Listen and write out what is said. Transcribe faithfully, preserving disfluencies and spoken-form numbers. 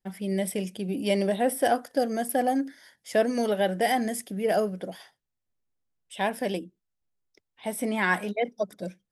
في الناس الكبير يعني بحس اكتر مثلا شرم والغردقة الناس كبيرة قوي بتروحها. مش عارفة ليه. بحس ان هي عائلات اكتر.